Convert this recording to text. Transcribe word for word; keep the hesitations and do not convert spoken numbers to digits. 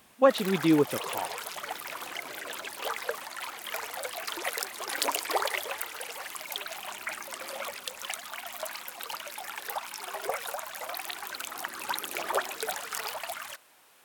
What should we do with the call?